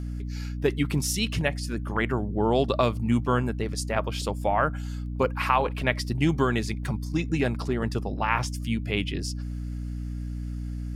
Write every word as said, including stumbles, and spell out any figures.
that you can see connects to the greater world of New Bern that they've established so far, but how it connects to New Bern is completely unclear until the last few pages.